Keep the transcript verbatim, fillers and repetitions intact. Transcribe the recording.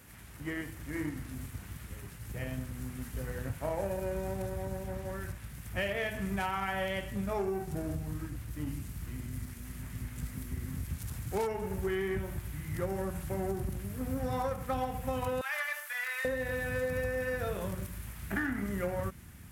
your true tender heart at night no more see. Oh, will your boat was awful and your